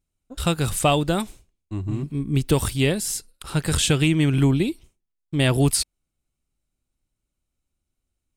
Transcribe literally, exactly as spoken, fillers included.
אחר כך פאודה, מתוך יס, אחר כך שרים עם לולי, מערוץ